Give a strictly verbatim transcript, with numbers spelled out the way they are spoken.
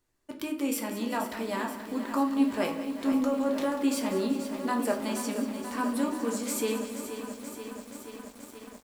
सुति दैसानि लावथाइया उद्गमनिफ्राय तुंगभद्रा दैसानि नांजाबनायसिम थामजौ गुजिसे